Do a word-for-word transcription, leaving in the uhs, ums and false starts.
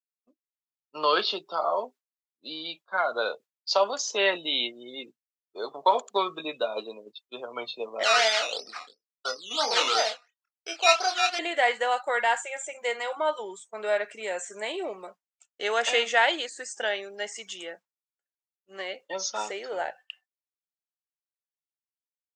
noite e tal. E, cara, só você ali. E qual a probabilidade, né? De realmente levar. É. Não, né? E qual a probabilidade de eu acordar sem acender nenhuma luz quando eu era criança? Nenhuma. Eu achei é. já isso estranho nesse dia. Né? Exato. Sei lá.